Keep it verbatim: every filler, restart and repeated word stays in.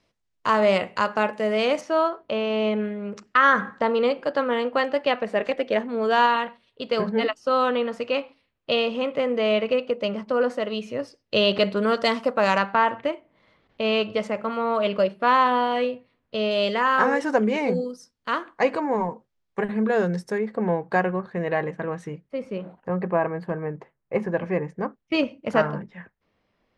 A ver, aparte de eso, em, ah, también hay que tomar en cuenta que a pesar que te quieras mudar y te guste Ujú. la zona y no sé qué, es entender que, que tengas todos los servicios, eh, que tú no lo tengas que pagar aparte, eh, ya sea como el wifi, el Ah, agua, eso la también. luz. Ah, Hay como, por ejemplo, donde estoy es como cargos generales, algo así. sí, sí, Tengo que pagar mensualmente. Eso te refieres, ¿no? sí, exacto. Ah, ya.